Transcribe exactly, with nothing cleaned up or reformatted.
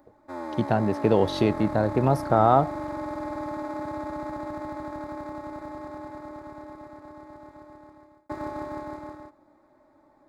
来たんですけど、教えていただけますか？